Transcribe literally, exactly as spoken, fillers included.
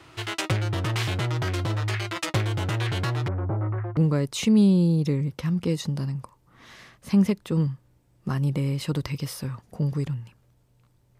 뭔가의 취미를 이렇게 함께 해준다는 거. 생색 좀 많이 내셔도 되겠어요. 공구일오님.